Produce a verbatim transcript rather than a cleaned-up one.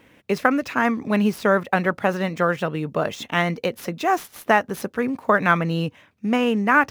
is from the time when he served under President George W. Bush, and it suggests that the Supreme Court nominee may not